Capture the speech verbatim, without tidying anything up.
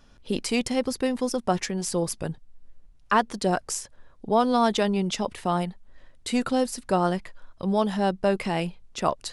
Heat two tablespoonfuls of butter in a saucepan. Add the ducks, one large onion chopped fine, two cloves of garlic and one herb bouquet chopped.